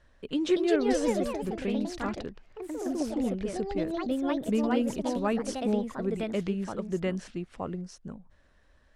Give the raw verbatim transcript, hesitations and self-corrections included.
The engineer whistled, the train started, and soon disappeared, mingling its white smoke with the eddies of the densely falling snow.